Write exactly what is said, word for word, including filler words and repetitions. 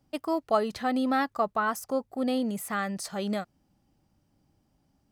पैठनीमा कपासको कुनै निसान छैन।